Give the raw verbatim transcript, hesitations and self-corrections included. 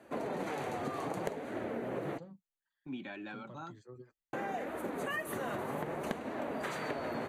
Mira, la verdad,